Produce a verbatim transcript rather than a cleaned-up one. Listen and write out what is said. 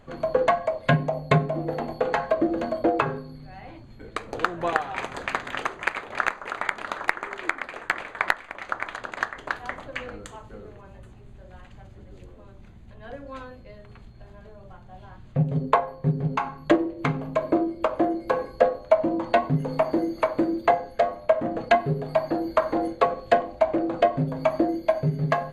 Bomba! That's a really popular one that's used a lot. That's a really cool one. Another one is another batala.